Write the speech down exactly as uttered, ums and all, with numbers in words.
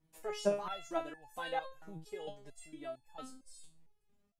first surprise, rather, we'll find out who killed the two young cousins.